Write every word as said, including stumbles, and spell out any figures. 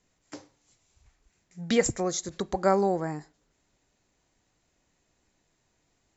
бестолочь ты тупоголовая